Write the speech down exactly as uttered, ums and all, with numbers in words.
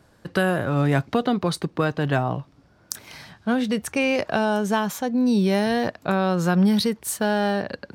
Jak potom postupujete dál? No, vždycky zásadní je zaměřit se